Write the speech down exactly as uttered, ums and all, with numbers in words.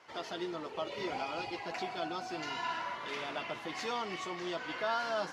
Está saliendo en los partidos, la verdad que estas chicas lo hacen eh, a la perfección, son muy aplicadas.